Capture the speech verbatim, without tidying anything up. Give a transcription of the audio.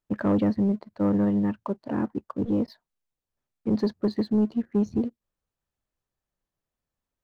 al cabo ya se mete todo lo del narcotráfico y eso. Entonces, pues es muy difícil.